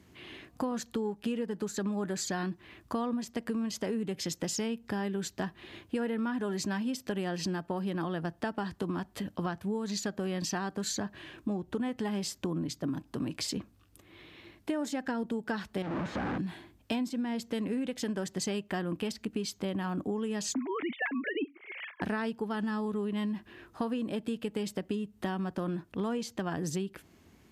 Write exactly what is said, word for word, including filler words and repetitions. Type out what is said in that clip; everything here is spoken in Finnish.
koostuu kirjoitetussa muodossaan kolmekymmentäyhdeksän seikkailusta, joiden mahdollisena historiallisena pohjana olevat tapahtumat ovat vuosisatojen saatossa muuttuneet lähes tunnistamattomiksi. Teos jakautuu kahteen osaan. Ensimmäisten yhdeksäntoista seikkailun keskipisteenä on uljas, raikuvanauruinen, hovin etiketeistä piittaamaton, loistava Siegfried,